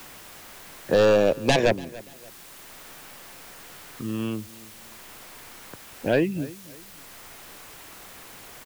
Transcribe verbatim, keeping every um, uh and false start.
آه نغم. امم اي